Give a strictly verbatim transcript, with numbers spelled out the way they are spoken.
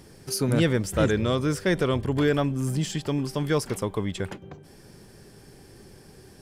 W sumie. Nie wiem, stary, no to jest hejter, on próbuje nam zniszczyć tą, tą wioskę całkowicie.